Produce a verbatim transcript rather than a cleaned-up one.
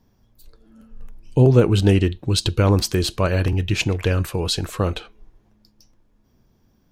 All that was needed was to balance this by adding additional downforce in front.